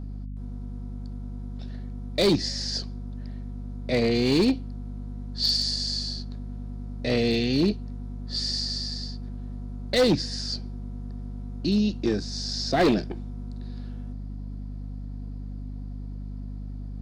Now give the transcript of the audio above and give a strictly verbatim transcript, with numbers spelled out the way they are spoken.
Ace. A S A S Ace. E is silent.